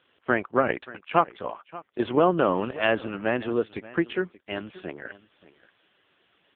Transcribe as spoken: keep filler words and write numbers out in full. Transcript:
Frank Wright, of Choctaw, is well known as an evangelistic preacher and singer.